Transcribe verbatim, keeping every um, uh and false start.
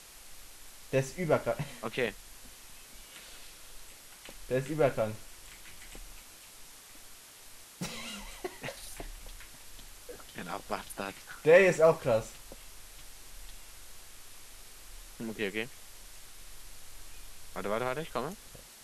Der ist überkrank. Okay. Der ist überkrank. Genau, Bastard. Der hier ist auch krass. Okay, okay. Warte, warte, warte, ich komme.